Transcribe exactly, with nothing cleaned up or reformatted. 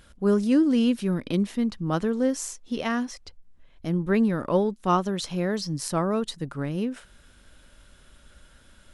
"Will you leave your infant motherless," he asked, "and bring your old father's hairs in sorrow to the grave?"